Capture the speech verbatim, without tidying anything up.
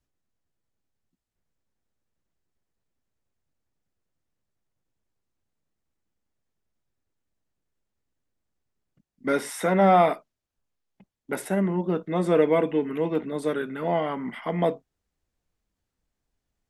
بس انا بس انا من وجهة نظري، برضو من وجهة نظري ان هو محمد